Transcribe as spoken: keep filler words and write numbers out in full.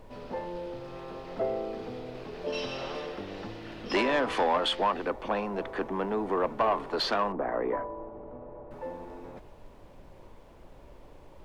The Air Force wanted a plane that could maneuver above the sound barrier.